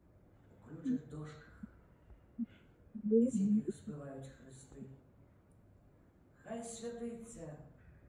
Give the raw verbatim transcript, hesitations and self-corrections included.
у колючих дошках, із яких спливають хрести. Хай святиться